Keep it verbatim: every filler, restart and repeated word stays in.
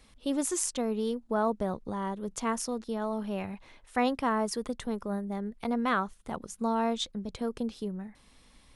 He was a sturdy, well-built lad with tousled yellow hair, frank eyes with a twinkle in them, and a mouth that was large and betokened humor.